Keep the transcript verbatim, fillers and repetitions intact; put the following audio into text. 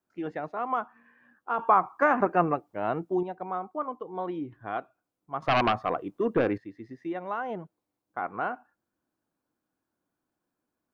skills yang sama. Apakah rekan-rekan punya kemampuan untuk melihat masalah-masalah itu dari sisi-sisi yang lain? Karena